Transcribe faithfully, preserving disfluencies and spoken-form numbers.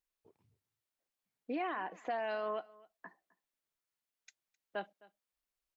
Yeah, so the